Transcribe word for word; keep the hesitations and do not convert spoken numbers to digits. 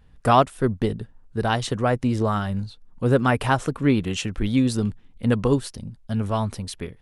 God forbid that I should write these lines, or that my Catholic readers should peruse them in a boasting and vaunting spirit.